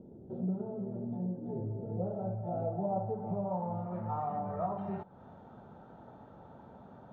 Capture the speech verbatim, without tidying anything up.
Well, at the water pond we are all fishing.